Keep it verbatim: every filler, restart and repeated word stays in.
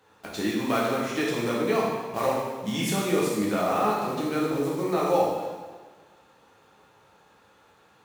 제 일 부 마지막 퀴즈의 정답은요, 바로 이선이었습니다. 당첨자는 방송 끝나고